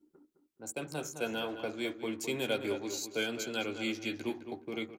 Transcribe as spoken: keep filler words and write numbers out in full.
Następna scena ukazuje policyjny radiowóz stojący na rozjeździe dróg, po których